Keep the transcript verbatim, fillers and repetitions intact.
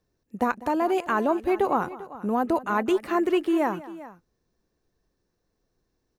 ᱫᱟᱜ ᱛᱟᱞᱟᱨᱮ ᱟᱞᱚᱢ ᱯᱷᱮᱰᱚᱜᱼᱟ ᱾ ᱱᱚᱶᱟ ᱫᱚ ᱟᱹᱰᱤ ᱠᱷᱟᱺᱫᱽᱨᱤ ᱜᱮᱭᱟ ᱾